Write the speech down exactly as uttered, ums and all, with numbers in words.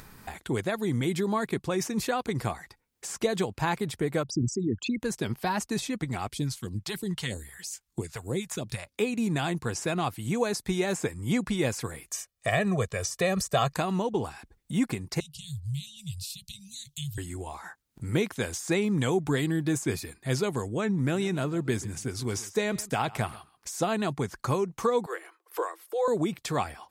With every major marketplace and shopping cart. Schedule package pickups and see your cheapest and fastest shipping options from different carriers. With rates up to eighty-nine percent off U S P S and U P S rates. And with the Stamps dot com mobile app, you can take care of mailing and shipping wherever you are. Make the same no-brainer decision as over one million other businesses with Stamps dot com. Sign up with code PROGRAM for a four-week trial.